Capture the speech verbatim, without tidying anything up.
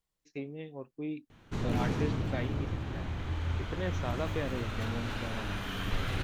इसी में और कोई आर्टिस्ट का ही नहीं दिखता है। इतने ज्यादा प्यारे होते हैं वो गाने।